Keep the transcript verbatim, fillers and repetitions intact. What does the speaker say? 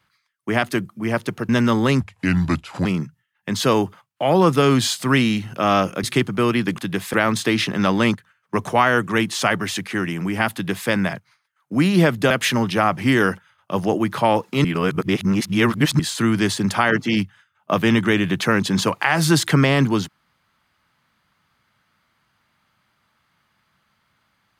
We have to, we have to, and then the link in between. And so all of those three, uh, its capability, the, the ground station and the link require great cybersecurity, and we have to defend that. We have done an exceptional job here of what we call through this entirety of integrated deterrence. And so as this command was